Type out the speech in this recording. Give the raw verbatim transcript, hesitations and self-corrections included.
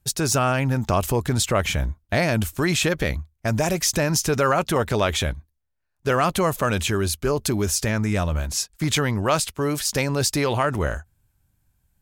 design, and thoughtful construction, and free shipping, and that extends to their outdoor collection. Their outdoor furniture is built to withstand the elements, featuring rust-proof stainless steel hardware.